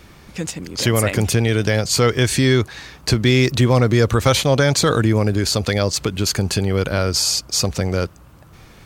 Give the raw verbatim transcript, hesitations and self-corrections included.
continue dancing. So you want to continue to dance. So if you, to be, do you want to be a professional dancer or do you want to do something else but just continue it as something that